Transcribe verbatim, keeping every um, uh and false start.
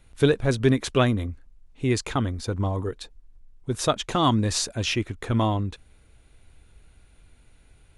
"Philip has been explaining. He is coming," said Margaret, with such calmness as she could command.